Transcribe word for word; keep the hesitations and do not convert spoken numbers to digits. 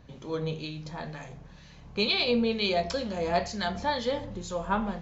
intoni eyithandayo. Ngenye imini yacinga yathi namhlanje ndizohamba